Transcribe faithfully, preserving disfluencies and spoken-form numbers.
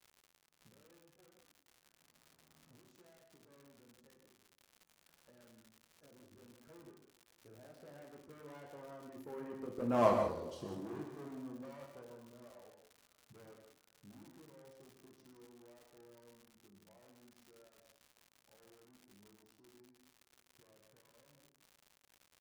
Very important. Each act has already been taken, and that has been coded. It has to have the clear lock on before you put the knob on. So we're putting the knob on now, but you can also put your lock on. You can buy new shafts already from River City dot com.